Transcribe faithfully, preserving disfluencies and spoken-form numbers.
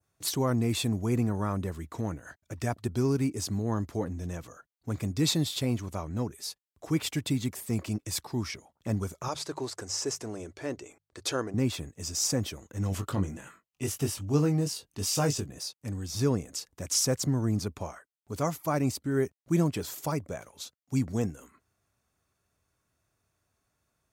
To our nation waiting around every corner, adaptability is more important than ever. When conditions change without notice, quick strategic thinking is crucial. And with obstacles consistently impending, determination is essential in overcoming them. It's this willingness, decisiveness, and resilience that sets Marines apart. With our fighting spirit, we don't just fight battles, we win them.